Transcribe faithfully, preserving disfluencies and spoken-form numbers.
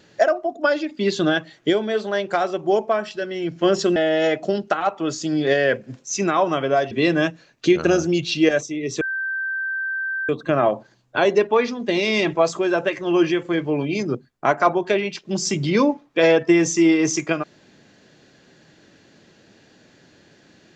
era um pouco mais difícil, né? Eu mesmo lá em casa, boa parte da minha infância, é, contato, assim, é, sinal, na verdade, ver, né? Que uhum. transmitia esse, esse outro canal. Aí depois de um tempo, as coisas, a tecnologia foi evoluindo, acabou que a gente conseguiu é, ter esse, esse canal